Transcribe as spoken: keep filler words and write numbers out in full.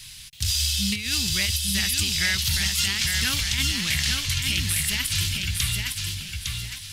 New rich zesty herb fresh. Go anywhere. Go anywhere. Take zesty. Take zesty.